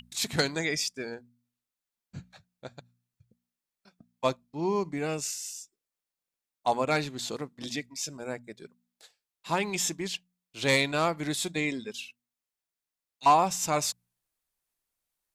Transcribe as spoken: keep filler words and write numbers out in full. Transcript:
Küçük önüne geçti. Bak bu biraz avaraj bir soru. Bilecek misin merak ediyorum. Hangisi bir R N A virüsü değildir? A. SARS